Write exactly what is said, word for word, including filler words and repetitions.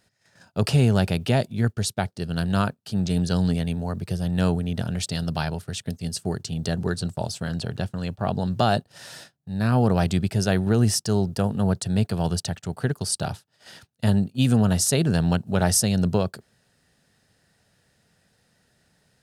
okay, like I get your perspective, and I'm not King James only anymore because I know we need to understand the Bible. First Corinthians fourteen, dead words and false friends are definitely a problem. But now what do I do? Because I really still don't know what to make of all this textual critical stuff. And even when I say to them what, what I say in the book,